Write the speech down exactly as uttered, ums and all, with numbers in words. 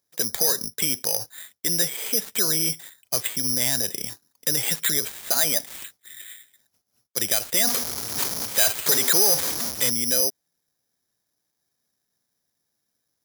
important people in the history of humanity, in the history of science. But he got a stamp. That's pretty cool. And you know,